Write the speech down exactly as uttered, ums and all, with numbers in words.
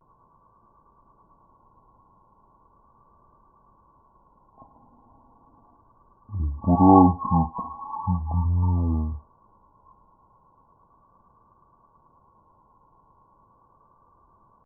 Братик, фигня.